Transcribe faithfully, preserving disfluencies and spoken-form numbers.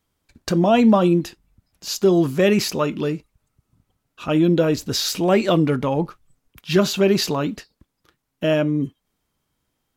to my mind, still very slightly, Hyundai's the slight underdog, just very slight. Um,